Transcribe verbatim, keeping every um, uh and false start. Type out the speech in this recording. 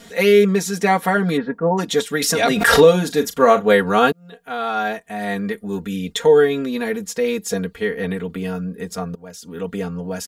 a Missus Doubtfire musical. It just recently yep. closed its Broadway run, uh, and it will be touring the United States and appear. And it'll be on. It's on the west. It'll be on the West